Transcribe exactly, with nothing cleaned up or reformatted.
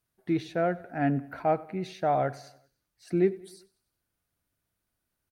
T-shirt and khaki shorts, slips